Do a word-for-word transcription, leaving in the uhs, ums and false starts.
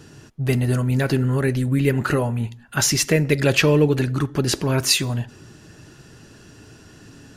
Venne denominato in onore di William Cromie, assistente glaciologo del gruppo d'esplorazione.